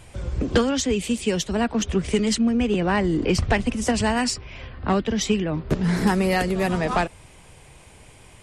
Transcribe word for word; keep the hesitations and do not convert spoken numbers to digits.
Todos los edificios, toda la construcción es muy medieval. Es, parece que te trasladas a otro siglo. A mí la lluvia no me para.